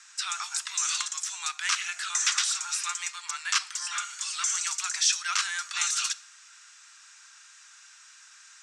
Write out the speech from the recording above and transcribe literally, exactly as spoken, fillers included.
I was pulling hoes before my bank had come. I'm super slimy, but my name on piranha. Pull up on your block and shoot out the Impala.